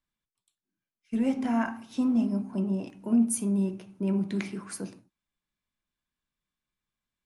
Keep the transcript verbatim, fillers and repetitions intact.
Хэрвээ та хэн нэгэн хүний үнэ цэнийг нэмэгдүүлэхийг хүсвэл